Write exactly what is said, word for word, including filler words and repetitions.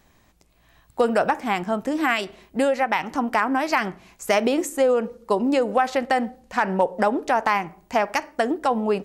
Quân đội Bắc Hàn hôm thứ Hai đưa ra bản thông cáo nói rằng sẽ biến Seoul cũng như Washington thành một đống tro tàn theo cách tấn công nguyên